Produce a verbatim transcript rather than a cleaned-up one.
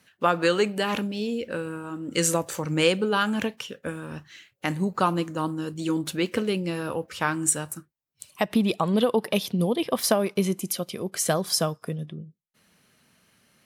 Wat wil ik daarmee? Uh, is dat voor mij belangrijk? Uh, en hoe kan ik dan uh, die ontwikkeling uh, op gang zetten? Heb je die anderen ook echt nodig? Of zou, is het iets wat je ook zelf zou kunnen doen?